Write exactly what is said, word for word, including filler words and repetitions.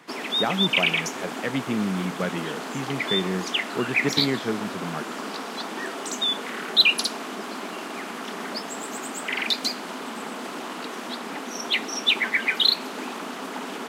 Yahoo Finance has everything you need, whether you're a seasoned trader or just dipping your toes into the market.